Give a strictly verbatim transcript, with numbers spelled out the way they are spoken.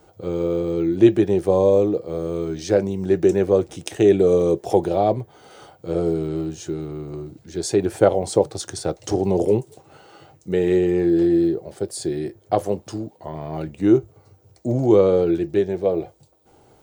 euh, les bénévoles, euh, j'anime les bénévoles qui créent le programme. Euh, je, j'essaye de faire en sorte à ce que ça tourne rond. Mais en fait, c'est avant tout un lieu où euh, les bénévoles